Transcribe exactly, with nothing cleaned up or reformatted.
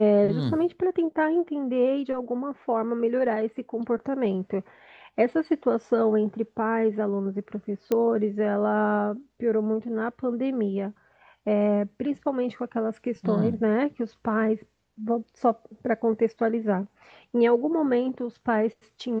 É Hum, justamente para tentar entender e de alguma forma melhorar esse comportamento. Essa situação entre pais, alunos e professores, ela piorou muito na pandemia, é, principalmente com aquelas questões, hum, né, que os pais, vão- só para contextualizar, em algum momento os pais tinham